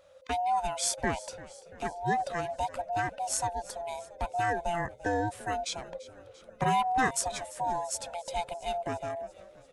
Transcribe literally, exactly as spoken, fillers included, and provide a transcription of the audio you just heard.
I knew their spirit. At one time they could not be civil to me, but now they are all friendship. But I am not such a fool as to be taken in by them.